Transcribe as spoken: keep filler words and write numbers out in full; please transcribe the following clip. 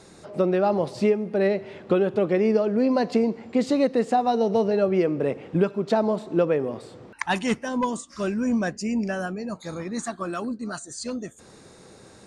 donde vamos siempre con nuestro querido Luis Machín, que llega este sábado dos de noviembre. Lo escuchamos, lo vemos. Aquí estamos con Luis Machín, nada menos que regresa con la última sesión de...